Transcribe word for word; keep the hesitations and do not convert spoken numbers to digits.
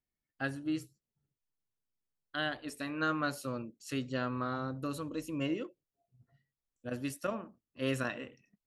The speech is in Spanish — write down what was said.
¿Has visto? Ah, está en Amazon. Se llama Dos hombres y medio. ¿La has visto? Esa. eh,